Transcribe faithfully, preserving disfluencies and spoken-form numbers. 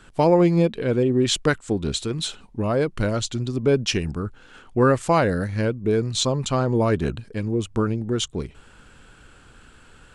Following it at a respectful distance, Raya passed into the bedchamber, where a fire had been some time lighted and was burning briskly.